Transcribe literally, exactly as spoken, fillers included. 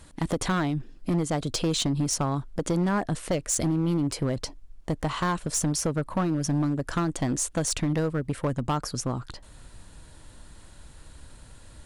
At the time, in his agitation he saw, but did not affix any meaning to it, that the half of some silver coin was among the contents thus turned over before the box was locked.